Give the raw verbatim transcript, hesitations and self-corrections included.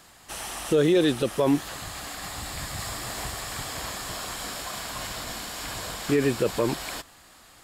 So here is the pump. Here is the pump.